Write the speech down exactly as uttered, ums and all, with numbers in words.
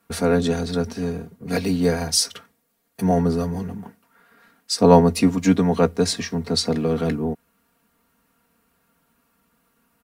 به فرج حضرت ولی عصر امام زمانمون، سلامتی وجود مقدسشون، تسلی قلب